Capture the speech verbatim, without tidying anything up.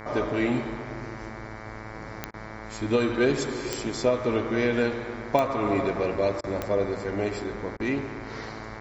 de pâini și doi pești și satul cu ele patru mii de bărbați, în afară de femei și de copii.